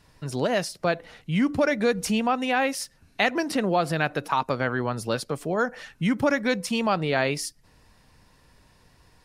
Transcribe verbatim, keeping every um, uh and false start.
list, but you put a good team on the ice. Edmonton wasn't at the top of everyone's list before. You put a good team on the ice,